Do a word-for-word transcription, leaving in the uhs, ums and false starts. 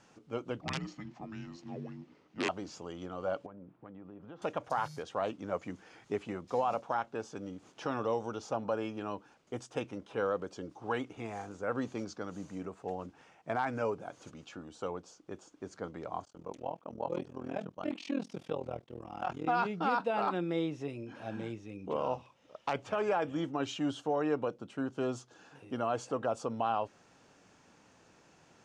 The, the greatest thing for me is knowing, you know, obviously, you know, that when, when you leave, just like a practice, right? You know, if you, if you go out of practice and you turn it over to somebody, you know, it's taken care of, it's in great hands, everything's going to be beautiful. And, and I know that to be true. So it's, it's, it's going to be awesome. But welcome, welcome well, to the Leadership Line. Big shoes to fill, Doctor Ron. You, you, you've done an amazing, amazing job. Well, I tell you, I'd leave my shoes for you, but the truth is, you know, I still got some miles.